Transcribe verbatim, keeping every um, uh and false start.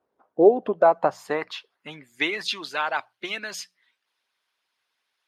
outro dataset em vez de usar apenas